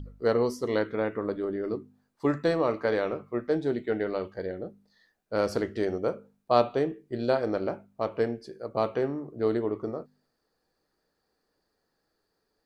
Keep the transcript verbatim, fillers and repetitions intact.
Warehouse related ആയിട്ടുള്ള ജോലികളും full time ആൾക്കാരെയാണ് full time ജോലിക്ക് വേണ്ടിയുള്ള ആൾക്കാരെയാണ് സെലക്ട് ചെയ്യുന്നത്. പാർട്ട് ടൈം ഇല്ല എന്നല്ല, പാർട്ട് ടൈം പാർട്ട് ടൈം ജോലി കൊടുക്കുന്ന